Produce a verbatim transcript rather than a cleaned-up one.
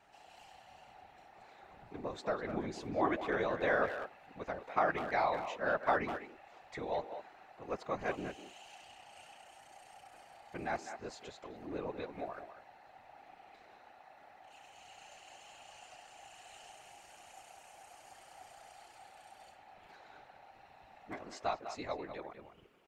We'll start removing some more material there with our parting gouge, or our parting tool. But let's go ahead and finesse this just a little bit more. All right, let's stop and see how we're doing.